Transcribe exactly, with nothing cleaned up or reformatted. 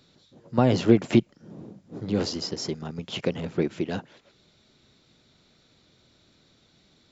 Mine is red feet. Yours is the same. I mean chicken have red feet ah.